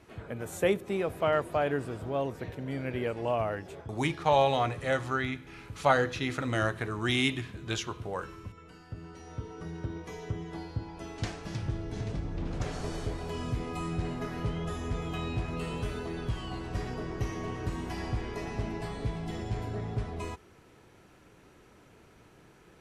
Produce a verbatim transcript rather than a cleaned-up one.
and the safety of firefighters as well as the community at large. We call on every fire chief in America to read this report.